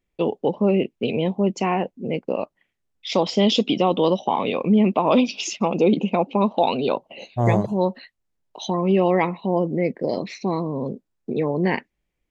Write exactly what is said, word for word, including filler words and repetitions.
就我会里面会加那个，首先是比较多的黄油，面包一想就一定要放黄油，然嗯后黄油，然后那个放牛奶，